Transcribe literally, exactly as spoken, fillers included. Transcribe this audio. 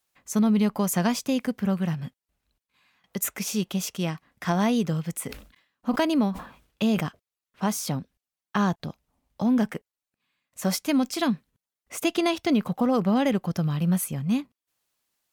その魅力を探していくプログラム。美しい景色や可愛い動物、他にも映画、ファッション、アート、音楽、そしてもちろん素敵な人に心を奪われることもありますよね。